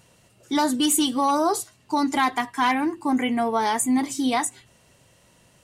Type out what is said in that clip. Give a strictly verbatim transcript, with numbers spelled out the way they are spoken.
Los visigodos contraatacaron con renovadas energías.